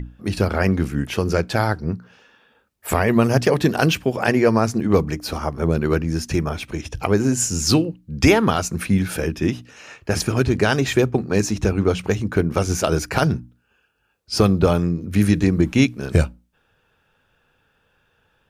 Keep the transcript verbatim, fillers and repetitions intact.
mich da reingewühlt, schon seit Tagen. Weil man hat ja auch den Anspruch, einigermaßen Überblick zu haben, wenn man über dieses Thema spricht. Aber es ist so dermaßen vielfältig, dass wir heute gar nicht schwerpunktmäßig darüber sprechen können, was es alles kann, sondern wie wir dem begegnen. Ja.